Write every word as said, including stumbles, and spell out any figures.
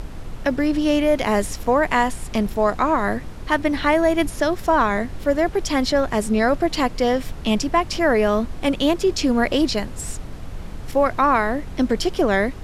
abbreviated as four S and four R, have been highlighted so far for their potential as neuroprotective, antibacterial, and anti-tumor agents. four R, in particular,